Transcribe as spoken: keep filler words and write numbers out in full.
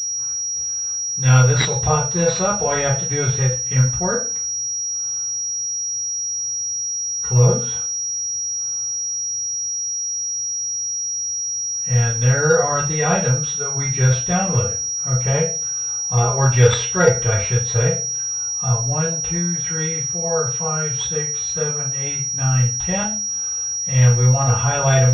Now this will pop this up. All you have to do is hit import, close, and there are the items that we just downloaded, okay, uh, or just scraped, I should say. Uh, one, two, three, four, five, six, seven, eight, nine, ten, and we want to highlight them